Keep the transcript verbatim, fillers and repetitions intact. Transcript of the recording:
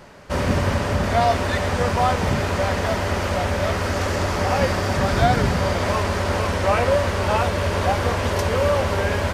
Now, if you can revive when you back up, back up. Right. Try that or you want to drive it, not back up to the wheel.